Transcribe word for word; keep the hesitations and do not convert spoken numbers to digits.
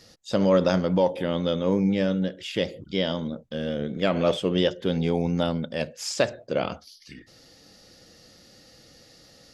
Sen var det det här med bakgrunden, Ungern, Tjeckien, eh, gamla Sovjetunionen et cetera.